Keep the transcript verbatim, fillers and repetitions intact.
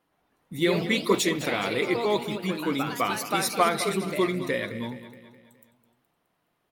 Vi è un picco centrale e pochi piccoli impasti sparsi su tutto l'interno.